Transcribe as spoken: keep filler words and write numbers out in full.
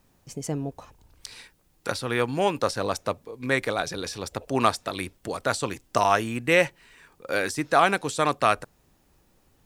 niin sen mukaan. Tässä oli jo monta sellaista meikäläiselle sellaista punaista lippua. Tässä oli taide. Sitten aina kun sanotaan, että